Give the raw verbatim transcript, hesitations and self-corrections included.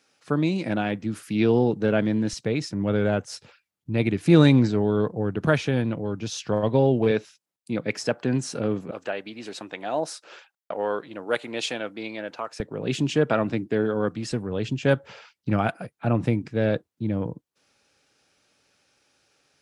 for me. And I do feel that I'm in this space, and whether that's negative feelings or or depression or just struggle with, you know, acceptance of, of diabetes or something else, or, you know, recognition of being in a toxic relationship. I don't think there or abusive relationship. You know, I, I don't think that, you know,